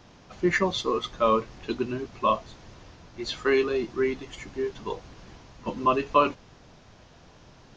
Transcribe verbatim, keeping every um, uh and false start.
Official source code to G N U Plus is freely redistributable, but modified